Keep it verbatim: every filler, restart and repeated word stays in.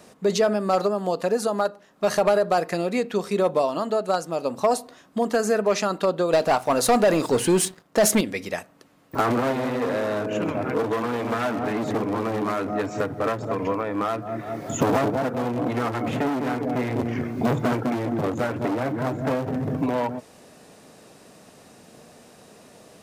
به جمع مردم معترض آمد و خبر برکناری توخی را به آنان داد و از مردم خواست منتظر باشند تا دولت افغانستان در این خصوص تصمیم بگیرد. همراه ارگانهای محل، رئیس ارگانهای محل، سرپرست ارگانهای محل صحبت کردم. اینا هم شنیدن که گفتن که تا ظرف یک هفته ما